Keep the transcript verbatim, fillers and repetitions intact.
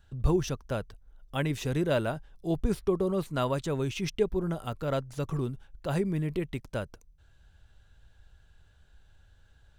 उद्भवू शकतात आणि शरीराला ओपिस्टोटोनोस नावाच्या वैशिष्ट्यपूर्ण आकारात जखडून काही मिनिटे टिकतात.